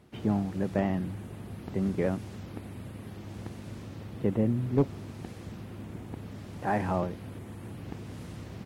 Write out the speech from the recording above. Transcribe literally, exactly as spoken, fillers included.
pion le ban tình dưỡng cho đến lúc đại hội